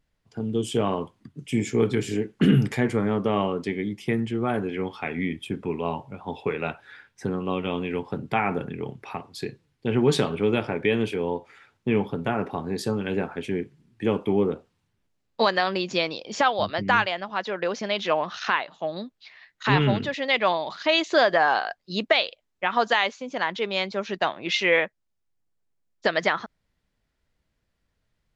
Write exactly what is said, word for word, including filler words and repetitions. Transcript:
他们都需要，据说就是开船要到这个一天之外的这种海域去捕捞，然后回来才能捞着那种很大的那种螃蟹。但是我小的时候在海边的时候，那种很大的螃蟹相对来讲还是比较多的。我能理解你。像我们大嗯连的话，就是流行那种海虹，海虹就嗯是那种黑色的贻贝，然后在新西兰这边就是等于是怎么讲，